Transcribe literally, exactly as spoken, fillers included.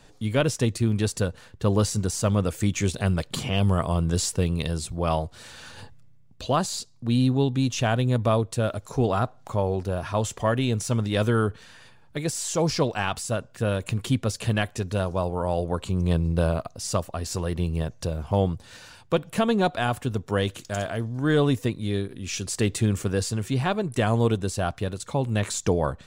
You got to stay tuned just to, to listen to some of the features and the camera on this thing as well. Plus, we will be chatting about uh, a cool app called uh, House Party and some of the other, I guess, social apps that uh, can keep us connected uh, while we're all working and uh, self-isolating at uh, home. But coming up after the break, I, I really think you, you should stay tuned for this. And if you haven't downloaded this app yet, it's called Nextdoor.